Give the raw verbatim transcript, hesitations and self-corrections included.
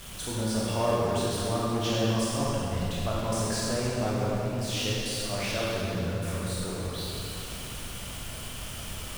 Fullness of harbours is one which I must not omit, but must explain by what means ships are sheltered in them from storms.